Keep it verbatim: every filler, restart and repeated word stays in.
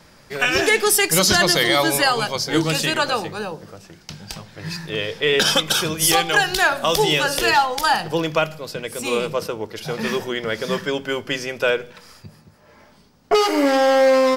E o que é que o sexo da vulvazela? Eu consigo. Quer dizer, olha o, olha o. Eu consigo. É, é assim que se aliena a audiência. Vou limpar porque não sei onde é que andou a vossa boca. Especialmente do Rui, não é? Que andou pelo, pelo piso inteiro.